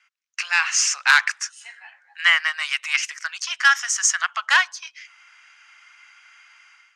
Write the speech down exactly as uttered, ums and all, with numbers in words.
Class act. Ναι, ναι, ναι, γιατί η αρχιτεκτονική κάθεσαι σε ένα παγκάκι